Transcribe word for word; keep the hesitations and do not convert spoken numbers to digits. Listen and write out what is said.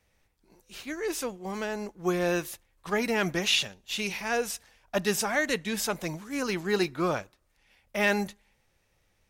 Here is a woman with great ambition. She has a desire to do something really, really good. And